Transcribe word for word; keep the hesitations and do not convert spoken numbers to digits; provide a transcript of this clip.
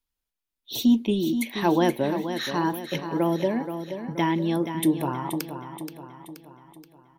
He did, however, have a brother, Daniel Duval.